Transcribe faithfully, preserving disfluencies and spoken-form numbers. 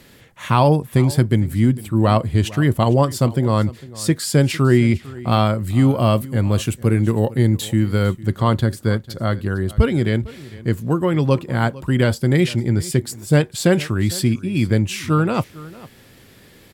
how things have been viewed throughout history. If I want something on sixth century uh, view of, and let's just put it into into the, the context that uh, Gary is putting it in, if we're going to look at predestination in the sixth century C E, then sure enough,